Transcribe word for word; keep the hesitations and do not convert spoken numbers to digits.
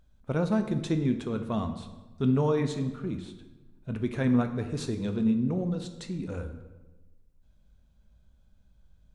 But as I continued to advance, the noise increased and became like the hissing of an enormous tea urn.